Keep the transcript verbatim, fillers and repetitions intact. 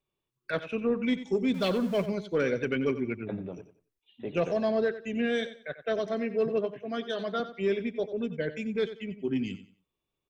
Absolutely খুবই দারুণ performance করে গেছে বেঙ্গল ক্রিকেটের মধ্যে। যখন আমাদের টিমে একটা কথা আমি বলবো সবসময় কি আমরা পিএলবি কখনোই ব্যাটিং বেস টিম করিনি,